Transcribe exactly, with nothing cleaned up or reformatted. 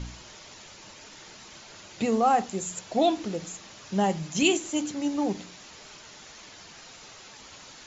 Пилатес комплекс на десять минут.